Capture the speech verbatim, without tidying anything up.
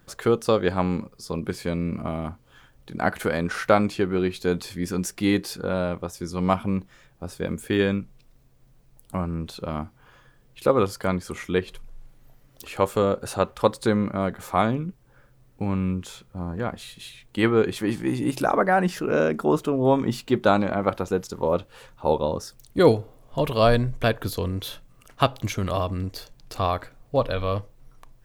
ist kürzer. Wir haben so ein bisschen äh, den aktuellen Stand hier berichtet, wie es uns geht, äh, was wir so machen, was wir empfehlen. Und äh, ich glaube, das ist gar nicht so schlecht. Ich hoffe, es hat trotzdem äh, gefallen. Und äh, ja, ich, ich gebe, ich, ich, ich laber gar nicht äh, groß drum rum. Ich gebe Daniel einfach das letzte Wort. Hau raus. Jo, haut rein, bleibt gesund. Habt einen schönen Abend, Tag, whatever.